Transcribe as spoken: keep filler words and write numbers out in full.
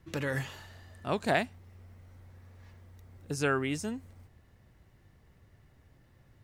Jupiter. Okay. Is there a reason?